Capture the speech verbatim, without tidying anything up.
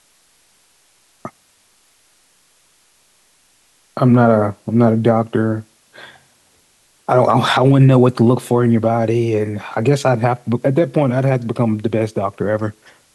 I'm not a I'm not a doctor. I don't I, I wouldn't know what to look for in your body, and I guess I'd have to at that point I'd have to become the best doctor ever.